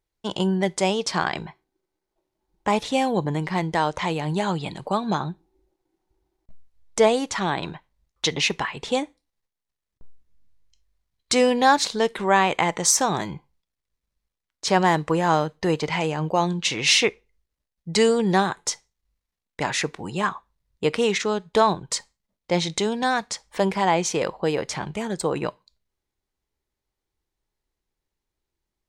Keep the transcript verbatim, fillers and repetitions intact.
In the daytime. 白天我们能看到太阳耀眼的光芒。Daytime 指的是白天。Do not look right at the sun. 千万不要对着太阳光直视。Do not 表示不要，也可以说 don't， 但是 do not 分开来写会有强调的作用。